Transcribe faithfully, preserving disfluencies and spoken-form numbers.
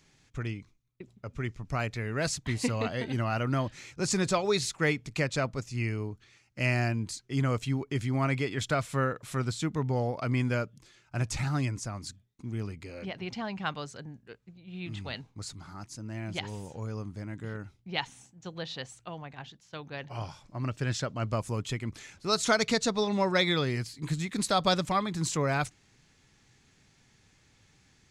pretty a pretty proprietary recipe. So I, you know, I don't know. Listen, it's always great to catch up with you. And you know, if you if you want to get your stuff for for the Super Bowl, I mean, the an Italian sounds really good. Yeah, the Italian combo is a huge mm, win. With some hots in there, yes. a little oil and vinegar. Yes, delicious. Oh my gosh, it's so good. Oh, I'm gonna finish up my buffalo chicken. So let's try to catch up a little more regularly. It's because you can stop by the Farmington store after.